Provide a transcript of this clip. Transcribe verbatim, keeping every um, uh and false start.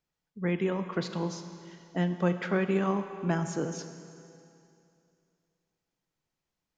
radial crystals, and botryoidal masses.